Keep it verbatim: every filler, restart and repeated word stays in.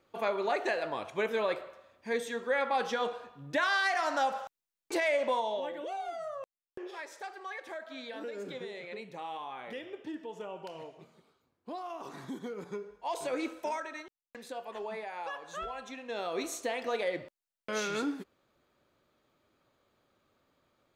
if I would like that that much. But if they're like, hey, so your Grandpa Joe died on the table. Like a little I stuffed him like a turkey on Thanksgiving and he died. Gave him the people's elbow. Oh. Also, he farted and himself on the way out. Just wanted you to know. He stank like a